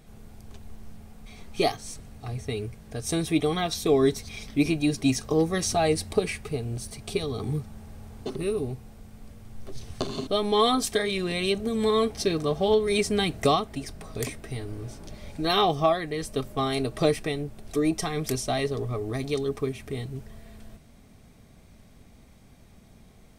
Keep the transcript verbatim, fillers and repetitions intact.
Yes, I think that since we don't have swords, we could use these oversized push pins to kill him. Ooh. The monster, you idiot, the monster. The whole reason I got these push pins. You know how hard it is to find a push pin three times the size of a regular push pin?